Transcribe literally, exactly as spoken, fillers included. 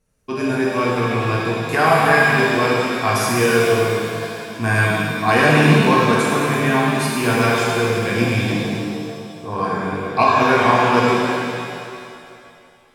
दो दिन हरिद्वार करूँगा मैं, तो क्या है हरिद्वार की खासियत? और मैं आया नहीं हूँ और बचपन में गया हूँ, इसकी याददाश्त अगर कहीं नहीं है, और अब अगर आऊँगा तो